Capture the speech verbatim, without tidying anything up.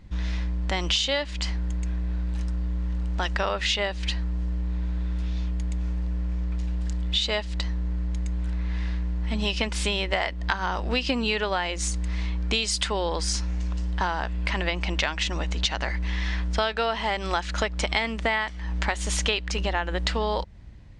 then shift, let go of shift, shift, and you can see that uh, we can utilize these tools uh, kind of in conjunction with each other. So I'll go ahead and left click to end that, press escape to get out of the tool,